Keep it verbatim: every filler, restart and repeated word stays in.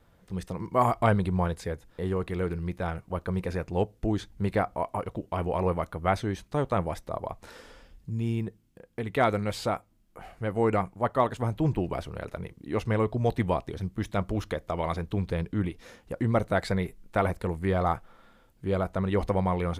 mistä mä aiemminkin mainitsin, että ei oikein löytynyt mitään, vaikka mikä sieltä loppuisi, mikä a- joku aivoalue vaikka väsyisi tai jotain vastaavaa. Niin, eli käytännössä me voidaan, vaikka alkaisi vähän tuntua väsyneeltä, niin jos meillä on joku motivaatio, niin pystytään puskemaan tavallaan sen tunteen yli. Ja ymmärtääkseni tällä hetkellä on vielä, vielä tämmöinen johtava malli on